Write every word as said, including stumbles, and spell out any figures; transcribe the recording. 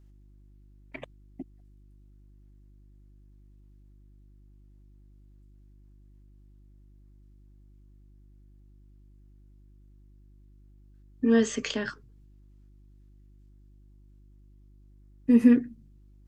Ouais, c'est clair. Mhm.